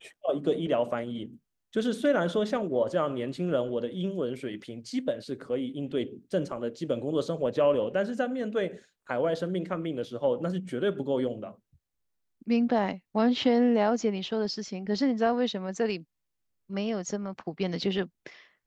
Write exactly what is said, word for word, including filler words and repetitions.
需要一个医疗翻译。就是虽然说像我这样年轻人，我的英文水平基本是可以应对正常的基本工作生活交流，但是在面对海外生病看病的时候，那是绝对不够用的。明白，完全了解你说的事情。可是你知道为什么这里没有这么普遍的？就是